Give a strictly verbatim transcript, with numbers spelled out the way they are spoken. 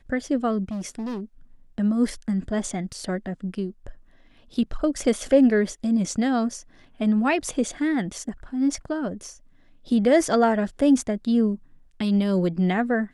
Percival B's loop, a most unpleasant sort of goop. He pokes his fingers in his nose and wipes his hands upon his clothes. He does a lot of things that you, I know, would never,